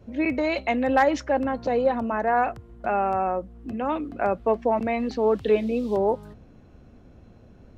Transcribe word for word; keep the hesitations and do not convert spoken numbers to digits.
every day analyse करना चाहिए हमारा नो परफॉर्मेंस हो, ट्रेनिंग हो,